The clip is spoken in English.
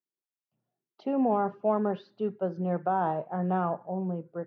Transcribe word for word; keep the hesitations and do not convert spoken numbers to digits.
Two more former stupas nearby are now only brick